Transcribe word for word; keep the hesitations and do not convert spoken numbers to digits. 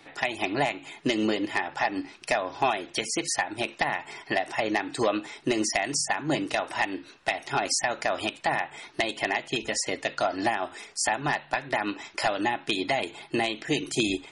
ภัยแห้งแล้ง หนึ่งหมื่นห้าพันเก้าร้อยเจ็ดสิบสาม เฮกตาร์และภัยน้ำท่วม หนึ่งแสนสามหมื่นเก้าพันแปดร้อยยี่สิบเก้า เฮกตาร์ในขณะที่เกษตรกรลาวสามารถปักดำเข้าหน้าปีได้ในพื้นที่